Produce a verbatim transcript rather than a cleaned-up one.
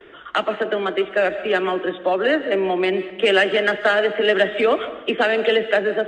Ha passat el mateix que a Garcia amb altres pobles, en moments que la gent està de celebració i saben que les cases